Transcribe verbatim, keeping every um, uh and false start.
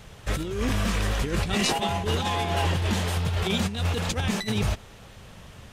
Blue, here comes Spot Blue, eating up the track, and he